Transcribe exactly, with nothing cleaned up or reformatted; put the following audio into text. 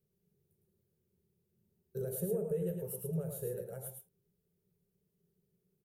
La seva pell acostuma a ser àspera.